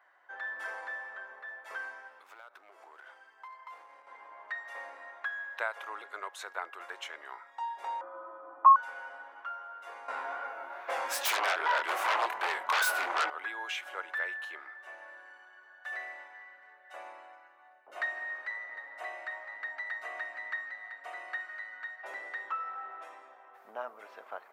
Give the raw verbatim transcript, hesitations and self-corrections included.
Vlad Mugur. Teatrul în obsedantul deceniu. Scenariu radiofonic de Costin Manoliu și Florica Ichim. N-am vrut să fac